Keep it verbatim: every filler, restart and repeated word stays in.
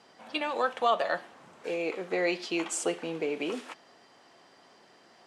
you know, it worked well there. A very cute sleeping baby.